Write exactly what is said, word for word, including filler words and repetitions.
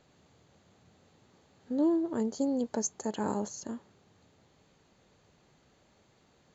ну один не постарался